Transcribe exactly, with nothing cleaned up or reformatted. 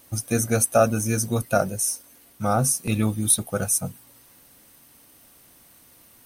mãos desgastadas e esgotadas, mas ele ouviu seu coração.